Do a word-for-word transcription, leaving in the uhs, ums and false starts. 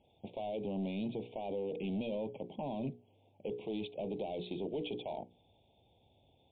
find the remains of Father Emil Capon, a priest of the Diocese of Wichita.